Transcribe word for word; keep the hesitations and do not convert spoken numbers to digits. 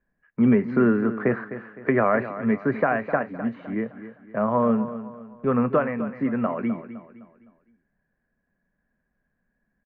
你每次陪陪小孩，每次下下几局棋，然后又能锻炼你自己的脑力。